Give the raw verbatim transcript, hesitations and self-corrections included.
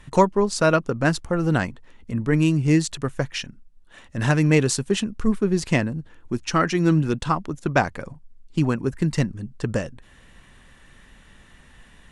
Corporal sat up the best part of the night in bringing his to perfection, and having made a sufficient proof of his cannon, with charging them to the top with tobacco, he went with contentment to bed.